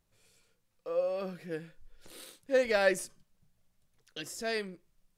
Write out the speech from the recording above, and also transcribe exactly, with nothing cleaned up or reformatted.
Okay. Hey guys, it's time